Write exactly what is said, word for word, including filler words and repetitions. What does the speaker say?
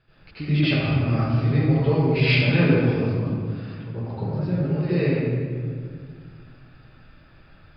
כפי שאנחנו מאזינים אותו, הוא משתנה לאורך הזמן. במקום הזה מאוד